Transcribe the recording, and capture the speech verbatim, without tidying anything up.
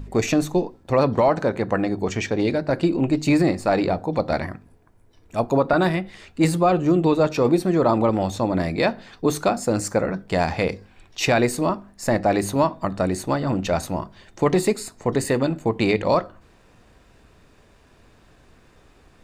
Questions को थोड़ा broad करके पढ़ने की कोशिश करिएगा ताकि उनकी चीज़ें सारी आपको पता रहें। आपको बताना है कि इस बार जून दो हज़ार चौबीस में जो रामगढ़ महोत्सव मनाया गया उसका संस्करण क्या है, छियालीसवां, सैंतालीसवां, अड़तालीसवां या उनचासवां, छियालीस, सैंतालीस, अड़तालीस और